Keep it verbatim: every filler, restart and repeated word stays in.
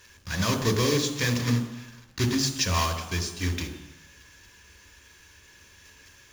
I now propose, gentlemen, to discharge this duty.